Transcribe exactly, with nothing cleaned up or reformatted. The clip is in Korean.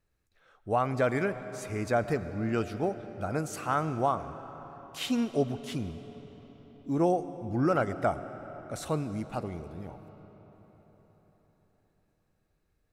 왕자리를 세자한테 물려주고 나는 상왕, 킹 오브 킹으로 물러나겠다. 그러니까 선위파동이거든요.